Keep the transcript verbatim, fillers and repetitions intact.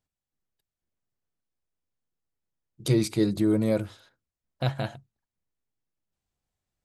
Que es que el Junior.